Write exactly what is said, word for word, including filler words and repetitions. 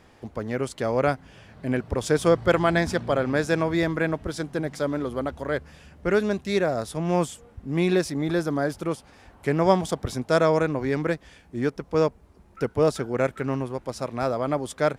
Compañeros que ahora en el proceso de permanencia para el mes de noviembre no presenten examen, los van a correr. Pero es mentira, somos miles y miles de maestros que no vamos a presentar ahora en noviembre y yo te puedo, te puedo asegurar que no nos va a pasar nada. Van a buscar